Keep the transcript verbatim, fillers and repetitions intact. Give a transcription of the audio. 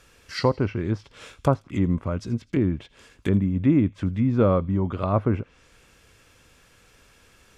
Schottische ist, passt ebenfalls ins Bild, denn die Idee zu dieser biografisch